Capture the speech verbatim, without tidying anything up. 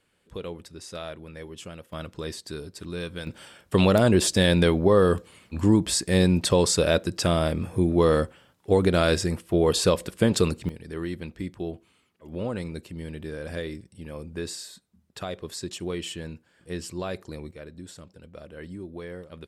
put over to the side when they were trying to find a place to, to live. And from what I understand, there were groups in Tulsa at the time who were organizing for self-defense on the community. There were even people warning the community that, hey, you know, this type of situation is likely and we got to do something about it. Are you aware of the